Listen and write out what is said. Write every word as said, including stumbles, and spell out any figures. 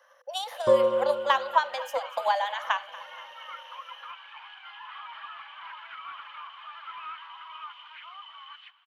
นี่คือรุกล้ำความเป็นส่วนตัวแล้วนะคะ